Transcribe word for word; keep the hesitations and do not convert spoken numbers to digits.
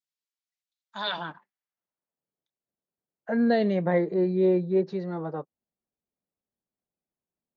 हाँ, हाँ। नहीं, नहीं भाई ये ये चीज़ मैं बता